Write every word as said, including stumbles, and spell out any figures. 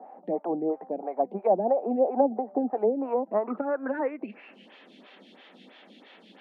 Detonate करने का, ठीक है। मैंने इनफ डिस्टेंस ले लिए and if I am right